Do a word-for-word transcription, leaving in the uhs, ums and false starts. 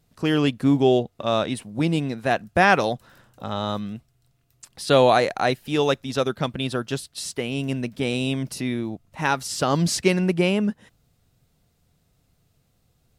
clearly Google uh, is winning that battle. Um, so I, I feel like these other companies are just staying in the game to have some skin in the game.